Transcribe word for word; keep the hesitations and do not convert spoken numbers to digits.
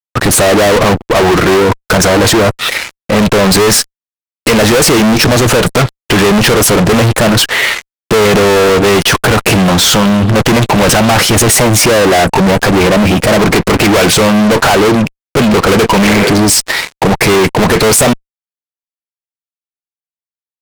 porque estaba ya aburrido, cansado de la ciudad. Entonces, en la ciudad sí hay mucho más oferta, entonces hay muchos restaurantes mexicanos, pero de hecho creo que no son, no tienen como esa magia, esa esencia de la comida callejera mexicana, porque, porque igual son locales, pues, locales de comida, entonces como que, como que todo está